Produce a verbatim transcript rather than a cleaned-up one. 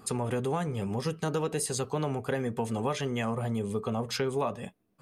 Самоврядування можуть надаватися законом окремі повноваження органів виконавчої влади.